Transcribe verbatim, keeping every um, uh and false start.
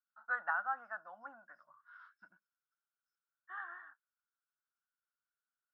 그걸 나가기가 너무 힘들어.